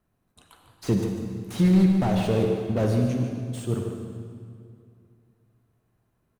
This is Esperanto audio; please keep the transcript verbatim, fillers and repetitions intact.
Sed tiuj paŝoj baziĝu sur